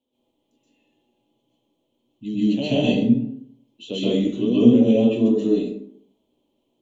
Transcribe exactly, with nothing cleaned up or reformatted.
You came so you could learn about your dream.